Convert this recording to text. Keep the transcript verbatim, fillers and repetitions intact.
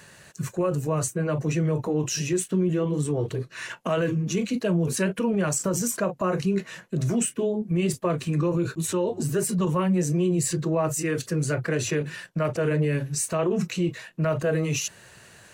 wkład własny na poziomie około trzydziestu milionów złotych, ale dzięki temu centrum miasta zyska parking dwieście miejsc parkingowych, co zdecydowanie zmieni sytuację w tym zakresie na terenie Starówki, na terenie